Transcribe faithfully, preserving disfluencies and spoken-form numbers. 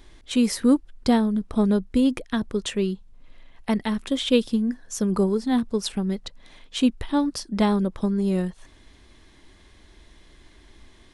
She swooped down upon a big apple tree, and after shaking some golden apples from it, she pounced down upon the earth.